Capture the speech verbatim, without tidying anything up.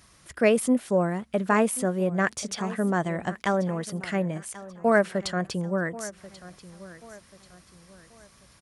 Grace and Flora advised Sylvia not to tell her mother of Eleanor's unkindness or of her taunting words.